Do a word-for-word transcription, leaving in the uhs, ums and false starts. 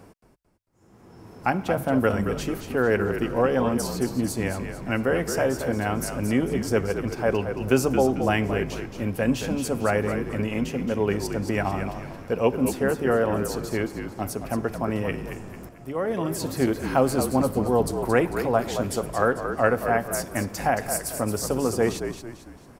I'm Jeff Emberling, the Chief Curator of the Oriel Institute Museum, and I'm very excited to announce a new exhibit entitled Visible Language, Inventions of Writing in the Ancient Middle East and Beyond, that opens here at the Oriel Institute on September twenty-eighth. The Oriel Institute houses one of the world's great collections of art, artifacts, and texts from the civilization